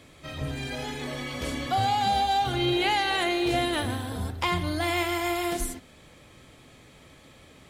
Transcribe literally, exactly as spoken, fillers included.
Oh, yeah, yeah, at last.